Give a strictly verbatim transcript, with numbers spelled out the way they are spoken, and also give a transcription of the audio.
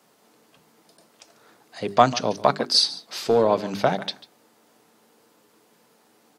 A bunch of buckets, four of in fact.